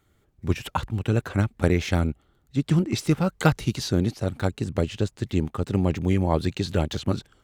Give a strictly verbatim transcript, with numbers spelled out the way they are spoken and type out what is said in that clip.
بہٕ چھس اتھ متعلق ہنا پریشان ز تہنٛد استعفا کتھ ہیٚکہ سٲنس تنخواہ کس بجٹس تہٕ ٹیم خٲطرٕ مجموعی معاوضہٕ کس ڈھانچس منٛز